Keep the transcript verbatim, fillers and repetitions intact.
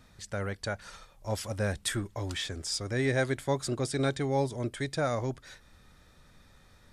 Director of the Two Oceans. So there you have it, folks. Nkosinathi Walls on Twitter. I hope